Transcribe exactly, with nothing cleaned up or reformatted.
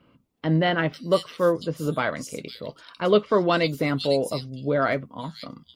And then I look for, this is a Byron Katie tool. I look for one example of where I'm awesome.